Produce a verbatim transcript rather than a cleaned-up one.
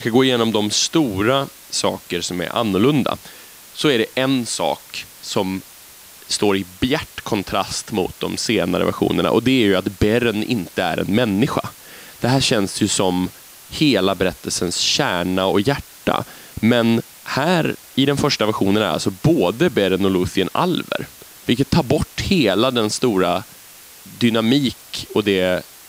ska gå igenom de stora saker som är annorlunda, så är det en sak som står i bjärt kontrast mot de senare versionerna, och det är ju att Beren inte är en människa. Det här känns ju som hela berättelsens kärna och hjärta, men här i den första versionen är alltså både Beren och Luthien alver, vilket tar bort hela den stora dynamik och det